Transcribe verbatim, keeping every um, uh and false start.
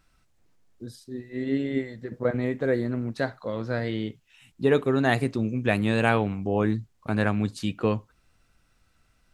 Sí, te pueden ir trayendo muchas cosas y yo recuerdo una vez que tuve un cumpleaños de Dragon Ball cuando era muy chico